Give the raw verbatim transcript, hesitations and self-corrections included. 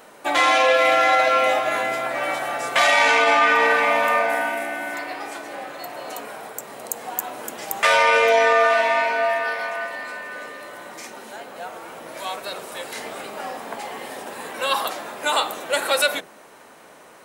Guarda, no, no, la cosa più